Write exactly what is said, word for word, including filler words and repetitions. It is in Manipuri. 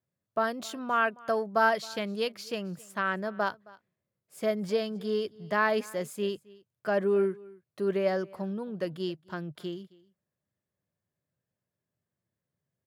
ꯄꯟꯆ ꯃꯥꯔꯛ ꯇꯧꯕ ꯁꯦꯟꯌꯦꯛꯁꯤꯡ ꯁꯥꯅꯕ ꯁꯦꯟꯖꯦꯡꯒꯤ ꯗꯥꯏꯁ ꯑꯁꯤ ꯀꯔꯨꯔ ꯇꯨꯔꯦꯜ ꯈꯣꯡꯅꯨꯡꯗꯒꯤ ꯐꯪꯈꯤ꯫